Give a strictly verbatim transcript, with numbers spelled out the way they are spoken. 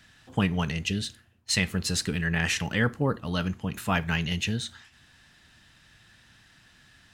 zero point one inches. San Francisco International Airport, eleven point five nine inches.